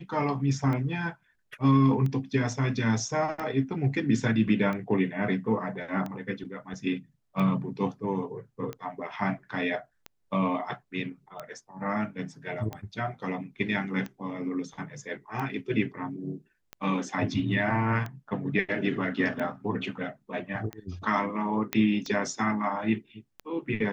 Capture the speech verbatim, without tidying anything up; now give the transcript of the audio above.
kalau misalnya uh, untuk jasa-jasa itu mungkin bisa di bidang kuliner itu ada, mereka juga masih uh, butuh tuh untuk tambahan kayak uh, admin uh, restoran dan segala macam. Kalau mungkin yang level lulusan S M A itu di pramu uh, sajinya, kemudian di bagian dapur juga banyak. Kalau di jasa lain itu biasanya